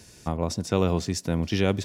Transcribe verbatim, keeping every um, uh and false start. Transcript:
a vlastne celého systému. Čiže aby